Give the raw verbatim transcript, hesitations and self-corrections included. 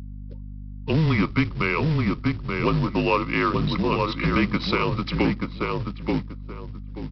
Only a big male, only a big male, one with a lot of air and slugs can make a sound that's both, a sound that's both, a sound that's both.